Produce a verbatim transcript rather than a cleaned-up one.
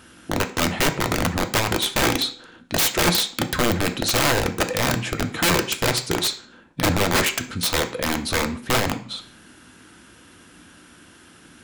looked unhappily in her father's face, distressed between her desire that Anne should encourage Festus and her wish to consult Anne's own feelings.